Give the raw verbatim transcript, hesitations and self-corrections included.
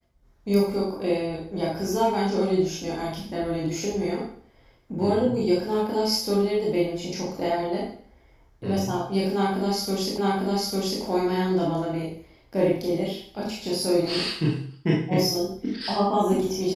Yok yok, eee, ya kızlar bence öyle düşünüyor, erkekler öyle düşünmüyor. Hı Bu arada hı. bu yakın arkadaş storyleri de benim için çok değerli. Hı. Mesela yakın arkadaş storiesi koymayan da bana bir garip gelir. Açıkça söyleyeyim. Olsun. Daha fazla gitmeyeceğim.